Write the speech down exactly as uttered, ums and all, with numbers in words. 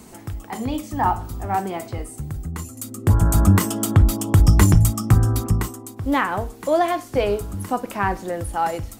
and neaten up around the edges. Now, all I have to do is pop a candle inside.